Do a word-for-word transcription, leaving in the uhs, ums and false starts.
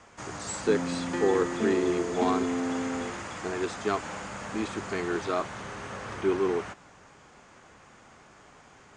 It's six, four, three, one, and I just jump these two fingers up, do a little